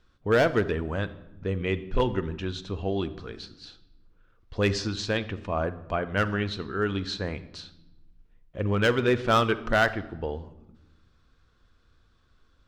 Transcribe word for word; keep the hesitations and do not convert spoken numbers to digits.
Wherever they went, they made pilgrimages to holy places, places sanctified by memories of early saints. And whenever they found it practicable,